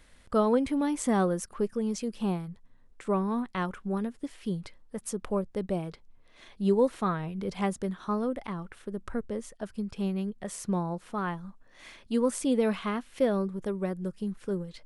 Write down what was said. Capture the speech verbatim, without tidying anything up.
Go into my cell as quickly as you can. Draw out one of the feet that support the bed. You will find it has been hollowed out for the purpose of containing a small phial. You will see they're half filled with a red-looking fluid.